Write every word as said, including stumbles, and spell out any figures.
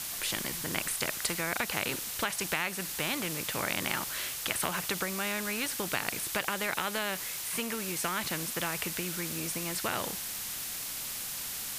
option is the next step to go, okay, plastic bags are banned in Victoria now. Guess I'll have to bring my own reusable bags. But are there other single-use items that I could be reusing as well?